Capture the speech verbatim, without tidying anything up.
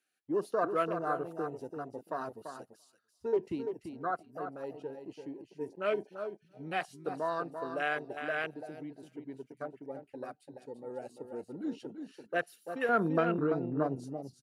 you'll start running out of things at number five or six. thirteen, it's not a major issue. There's no mass demand for land. If land isn't redistributed, the country won't collapse into a morass of revolution. That's fear-mongering nonsense.